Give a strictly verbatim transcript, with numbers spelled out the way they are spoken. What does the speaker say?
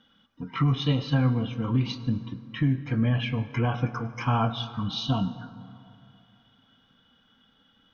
The processor was released into two commercial graphical cards from Sun.